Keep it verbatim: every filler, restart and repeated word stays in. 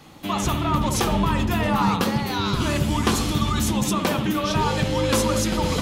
Passa pra você uma ideia. Nem por isso tudo isso só vai piorar. Nem por isso esse novo